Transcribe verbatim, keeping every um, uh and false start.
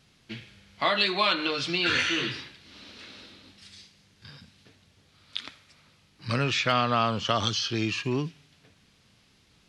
Hardly one knows me in truth. Manushyanam sahasreshu